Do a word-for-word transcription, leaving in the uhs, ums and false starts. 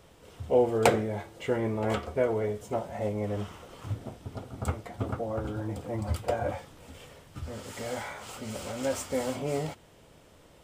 over the uh, drain line. That way it's not hanging in any kind of water or anything like that. There we go. Clean up my mess down here.